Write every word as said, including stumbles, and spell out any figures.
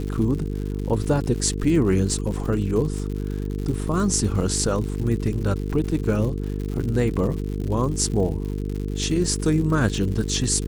could of that experience of her youth to fancy herself meeting that pretty girl, her neighbor, once more. She is to imagine that she